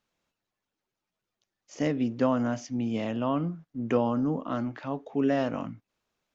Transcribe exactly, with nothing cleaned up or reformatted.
Se vi donas mielon, donu ankaŭ kuleron.